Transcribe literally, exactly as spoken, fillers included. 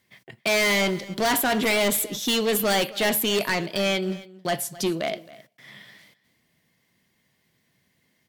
And bless Andreas, he was like, Jesse, I'm in. Let's do it.